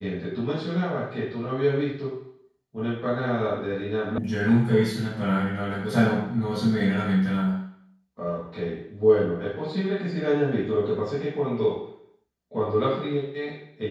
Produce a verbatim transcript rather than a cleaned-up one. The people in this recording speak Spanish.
Gente, tú mencionabas que tú no habías visto una empanada de harina blanca. Yo nunca he visto una empanada de harina blanca, o sea, no, no se me viene a la mente nada. Ah, ok, bueno, es posible que sí la hayas visto. Lo que pasa es que cuando, cuando la fríen,